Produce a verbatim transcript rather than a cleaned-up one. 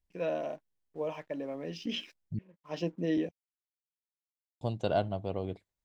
كده وأروح أكلمها ماشي، وحشتني هي. كنت الأرنب يا راجل.